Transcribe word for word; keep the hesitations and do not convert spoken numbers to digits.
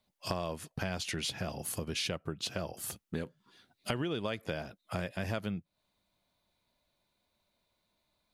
of pastor's health, of a shepherd's health. Yep. I really like that. I, I haven't